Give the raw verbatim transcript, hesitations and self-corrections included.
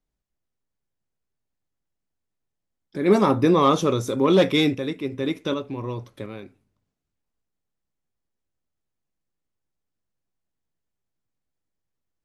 تقريبا عدينا عشرة س... بقول لك ايه، انت ليك انت ليك ثلاث مرات كمان.